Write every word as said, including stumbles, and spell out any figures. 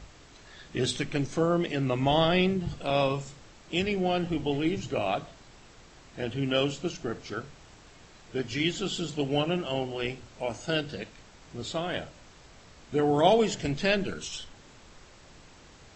is to confirm in the mind of anyone who believes God and who knows the Scripture that Jesus is the one and only authentic Messiah. There were always contenders.